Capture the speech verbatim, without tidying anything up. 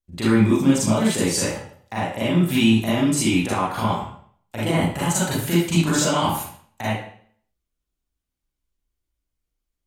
during Movement's Mother's Day sale at M V M T dot com. Again, that's up to fifty percent off at